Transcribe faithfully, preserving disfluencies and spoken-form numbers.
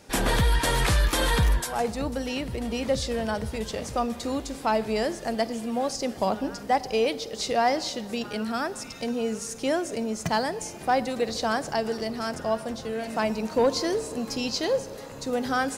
I do believe indeed that children are the future. It's from two to five years, and that is the most important. That age, a child should be enhanced in his skills, in his talents. If I do get a chance, I will enhance orphan children, finding coaches and teachers to enhance